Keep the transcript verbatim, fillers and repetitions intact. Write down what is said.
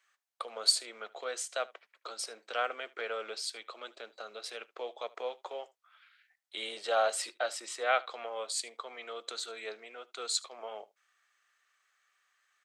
como si me cuesta concentrarme, pero lo estoy como intentando hacer poco a poco y ya así, así sea como cinco minutos o diez minutos, como